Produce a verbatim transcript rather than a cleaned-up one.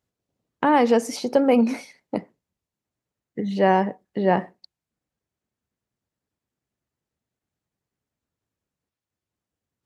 Ah, já assisti também. Já, já.